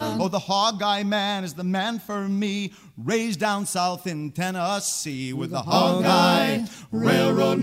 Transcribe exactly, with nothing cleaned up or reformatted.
Oh, the Hog-Eye Man is the man for me, raised down south in Tennessee with the Hog-Eye Railroad.